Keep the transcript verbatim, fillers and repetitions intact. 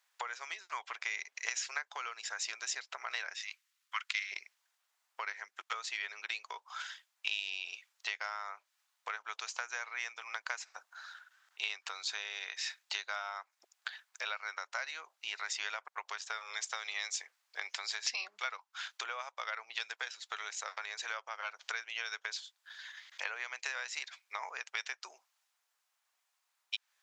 por eso mismo, porque es una colonización de cierta manera, ¿sí? Porque, por ejemplo, si viene un gringo y llega, por ejemplo, tú estás de arriendo en una casa y entonces llega el arrendatario y recibe la propuesta de un estadounidense. Entonces, sí. claro, tú le vas a pagar un millón de pesos, pero el estadounidense le va a pagar tres millones de pesos. Él obviamente va a decir, no, vete tú.